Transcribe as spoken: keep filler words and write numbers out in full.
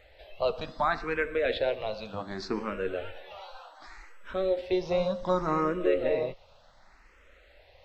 और फिर पांच मिनट में अशार नाजिल हो गए। सुभान अल्लाह। हाफिज़े कुरान है